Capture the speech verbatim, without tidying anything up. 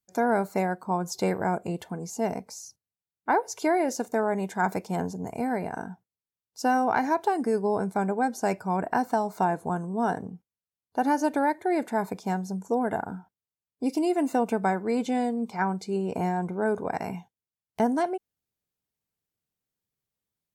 thoroughfare called State Route eight twenty-six. I was curious if there were any traffic cams in the area. So I hopped on Google and found a website called F L five one one that has a directory of traffic cams in Florida. You can even filter by region, county, and roadway. And let me